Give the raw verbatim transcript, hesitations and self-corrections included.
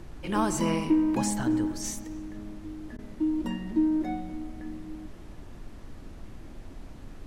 ناز بستان دوست.